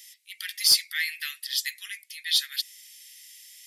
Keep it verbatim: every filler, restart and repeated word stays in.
i participar en d'altres de col·lectives a Barcelona.